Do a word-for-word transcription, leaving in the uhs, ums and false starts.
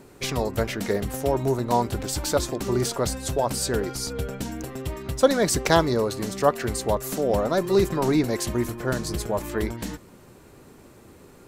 adventure game before moving on to the successful Police Quest SWAT series. Sonny makes a cameo as the instructor in SWAT four, and I believe Marie makes a brief appearance in SWAT three.